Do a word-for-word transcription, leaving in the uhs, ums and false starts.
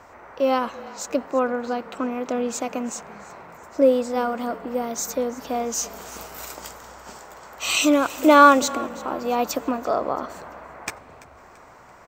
Yeah, skip forward like twenty or thirty seconds. Please, that would help you guys too, because, you know, now I'm just gonna pause. Yeah, I took my glove off.